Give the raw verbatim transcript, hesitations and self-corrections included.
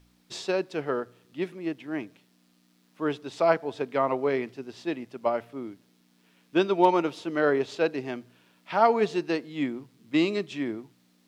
said to her, "Give me a drink," for his disciples had gone away into the city to buy food. Then the woman of Samaria said to him, "How is it that you, being a Jew,